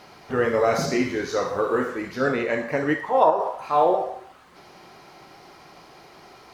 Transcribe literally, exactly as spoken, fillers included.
during the last stages of her earthly journey and can recall how